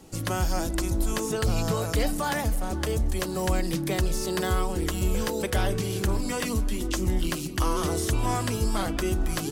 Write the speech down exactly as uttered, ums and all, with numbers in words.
My heart into so we go there forever, baby. No one can listen now, only you. Make I be Romeo, you be Julie. Ah, uh, so mommy, my baby.